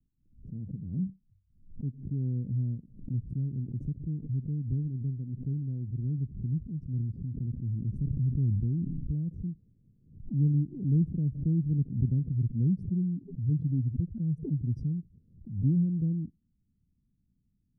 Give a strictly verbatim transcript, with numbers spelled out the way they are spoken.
Graag gedaan. Ik uh, ga nog snel een insectenhotel bouwen. Ik denk dat meteen wel verwilderd genoeg is, maar misschien kan ik nog een insectenhotel bij plaatsen. Jullie luisteraars thuis wil ik bedanken voor het luisteren. Vond je deze podcast interessant? Deel hem dan